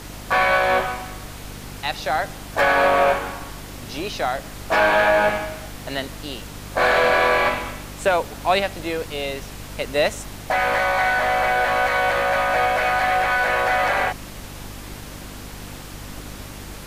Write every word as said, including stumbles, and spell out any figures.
F sharp, G sharp, and then E. So all you have to do is hit this,